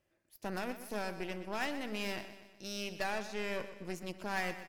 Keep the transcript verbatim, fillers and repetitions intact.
становятся билингвальными, и даже возникает